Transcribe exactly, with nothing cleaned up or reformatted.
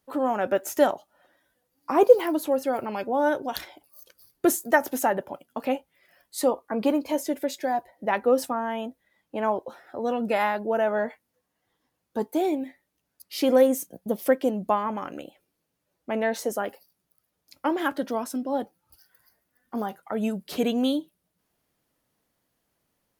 corona, but still. I didn't have a sore throat, and I'm like, what? What? But that's beside the point, okay? So I'm getting tested for strep. That goes fine. You know, a little gag, whatever. But then she lays the freaking bomb on me. My nurse is like, I'm going to have to draw some blood. I'm like, are you kidding me?